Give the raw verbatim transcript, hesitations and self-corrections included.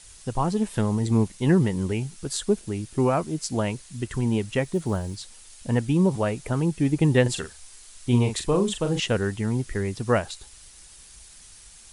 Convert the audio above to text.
The positive film is moved intermittently but swiftly throughout its length between the objective lens and a beam of light coming through the condenser, being exposed by the shutter during the periods of rest.